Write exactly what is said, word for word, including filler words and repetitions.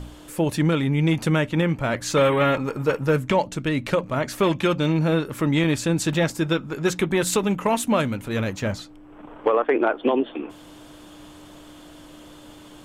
forty million, you need to make an impact, so uh, th th they've got to be cutbacks. Phil Gooden uh, from Unison suggested that th this could be a Southern Cross moment for the N H S. Well, I think that's nonsense.